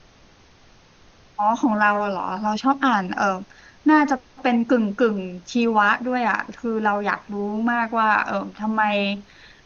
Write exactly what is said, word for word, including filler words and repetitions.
อ๋อของเราอะเหรอเราชอบอ่านเออน่าจะเป็นกึ่งกึ่งชีวะด้วยอะคือเราอยากรู้มากว่าเออทำไม